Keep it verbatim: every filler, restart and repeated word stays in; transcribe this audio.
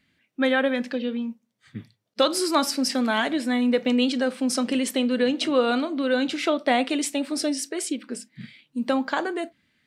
Melhor evento que eu já vim. Todos os nossos funcionários, né, independente da função que eles têm durante o ano, durante o Showtech, eles têm funções específicas. Então, cada detalhe